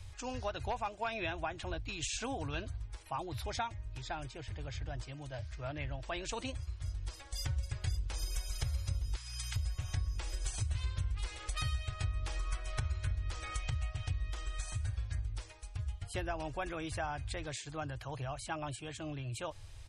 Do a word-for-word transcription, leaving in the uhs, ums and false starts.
中国的国防官员完成了第十五轮防务磋商。以上就是这个时段节目的主要内容，欢迎收听。现在我们关注一下这个时段的头条。香港学生领袖